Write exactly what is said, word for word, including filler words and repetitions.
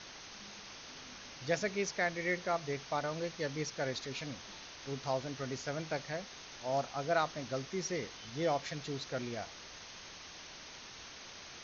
जैसा कि इस कैंडिडेट का आप देख पा रहे होंगे कि अभी इसका रजिस्ट्रेशन दो हज़ार सत्ताईस तक है, और अगर आपने गलती से ये ऑप्शन चूज़ कर लिया